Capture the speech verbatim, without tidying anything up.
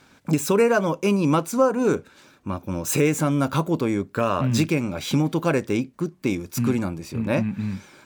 でそれらの絵にまつわる、まあ、この凄惨な過去というか、うん、事件が紐解かれていくっていう作りなんですよね、うんうんうんうん、